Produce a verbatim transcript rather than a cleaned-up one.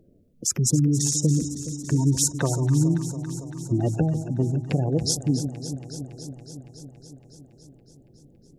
Skrze jsem k nám sklání nebe a Boží království.